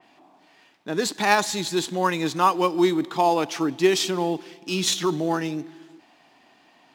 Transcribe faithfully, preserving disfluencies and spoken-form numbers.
Now, this passage this morning is not what we would call a traditional Easter morning